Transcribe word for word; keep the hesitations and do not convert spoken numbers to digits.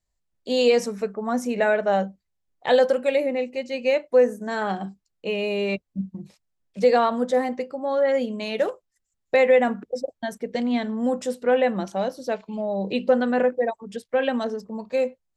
Y eso fue como así, la verdad. Al otro colegio en el que llegué, pues nada, eh, llegaba mucha gente como de dinero, pero eran personas que tenían muchos problemas, ¿sabes? O sea, como, y cuando me refiero a muchos problemas, es como que